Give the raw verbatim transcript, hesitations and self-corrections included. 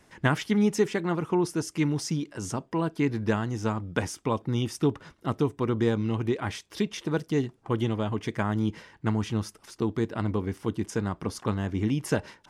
Návštěvníci však na vrcholu stezky musí zaplatit daň za bezplatný vstup, a to v podobě mnohdy až tři čtvrtě hodinového čekání na možnost vstoupit anebo vyfotit se na prosklené vyhlídce.